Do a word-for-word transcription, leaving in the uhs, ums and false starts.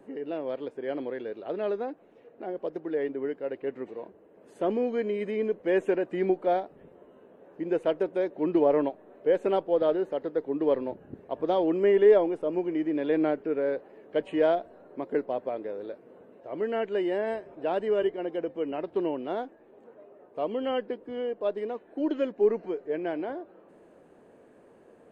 எல்லாம் வரல, சரியான முறையில் இல்லை. அதனால தான் நாங்கள் பத்து புள்ளி ஐந்து விழுக்காடை கேட்டிருக்கிறோம். சமூக நீதினு பேசுகிற திமுக இந்த சட்டத்தை கொண்டு வரணும். பேசினா போதாது, சட்டத்தை கொண்டு வரணும். அப்போதான் உண்மையிலேயே அவங்க சமூக நீதி நிலைநாட்டுற கட்சியா மக்கள் பார்ப்பாங்க. அதில் தமிழ்நாட்டில் ஏன் ஜாதிவாரி கணக்கெடுப்பு நடத்தணும்னா, தமிழ்நாட்டுக்கு பார்த்தீங்கன்னா கூடுதல் பொறுப்பு என்னன்னா